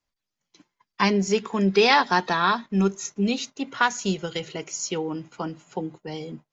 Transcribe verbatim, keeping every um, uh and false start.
Ein Sekundärradar nutzt nicht die passive Reflexion von Funkwellen.